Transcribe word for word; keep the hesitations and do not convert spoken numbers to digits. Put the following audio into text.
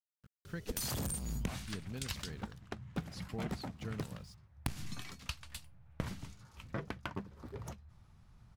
cricket, the administrator, sports journalist.